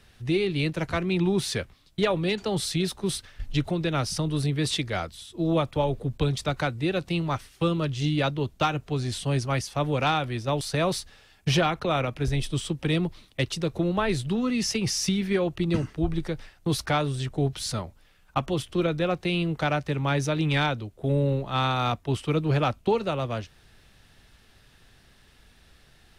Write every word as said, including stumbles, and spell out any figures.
Dele entra Carmen Lúcia e aumentam os riscos de condenação dos investigados. O atual ocupante da cadeira tem uma fama de adotar posições mais favoráveis aos réus. Já, claro, a presidente do Supremo é tida como mais dura e sensível à opinião pública nos casos de corrupção. A postura dela tem um caráter mais alinhado com a postura do relator da Lava Jato.